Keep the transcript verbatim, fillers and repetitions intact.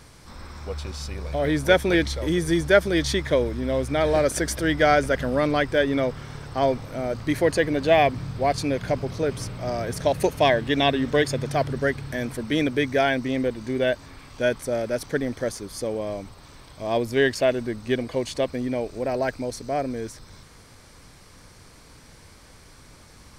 What's his ceiling? Oh, he's definitely a, he's he's definitely a cheat code. You know, there's not a lot of six three guys that can run like that. You know, I'll uh, before taking the job, watching a couple clips. Uh, it's called foot fire, getting out of your brakes at the top of the brake, and for being a big guy and being able to do that, that's uh, that's pretty impressive. So um, uh, I was very excited to get him coached up, and you know what I like most about him is